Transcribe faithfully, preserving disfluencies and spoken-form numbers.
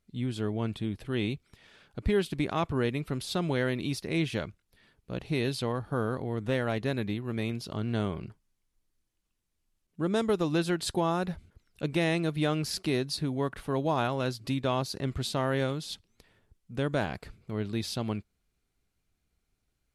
user one two three, appears to be operating from somewhere in East Asia, but his or her or their identity remains unknown. Remember the Lizard Squad? A gang of young skids who worked for a while as DDoS impresarios? They're back, or at least someone